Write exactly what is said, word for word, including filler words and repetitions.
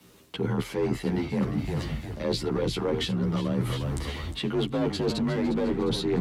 to her faith in him as the resurrection and the life. She goes back, says to Mary, you better go see him.